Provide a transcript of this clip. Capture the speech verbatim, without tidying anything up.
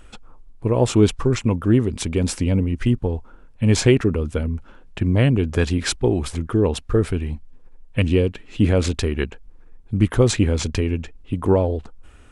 but also his personal grievance against the enemy people and his hatred of them demanded that he expose the girl's perfidy. And yet he hesitated, and because he hesitated, he growled.